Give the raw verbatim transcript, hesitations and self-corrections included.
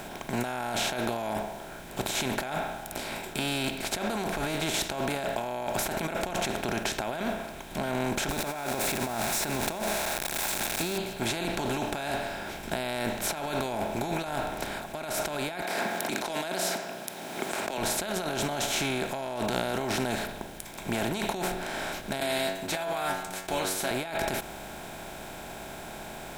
naszego odcinka i chciałbym opowiedzieć Tobie o ostatnim raporcie, który czytałem. Przygotowała go firma Senuto i wzięli pod lupę całego Google'a oraz to, jak e-commerce w Polsce, w zależności od różnych mierników, działa w Polsce, jak te